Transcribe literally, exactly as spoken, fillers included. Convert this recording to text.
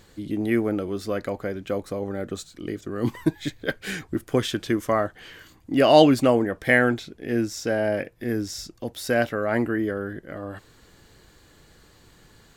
You knew when it was like, okay, the joke's over now, just leave the room. We've pushed it too far. You always know when your parent is uh, is upset or angry or, or